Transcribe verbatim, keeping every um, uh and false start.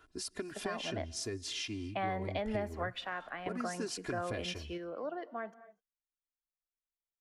This confession, says she. And in this workshop, I am going to go into a little bit more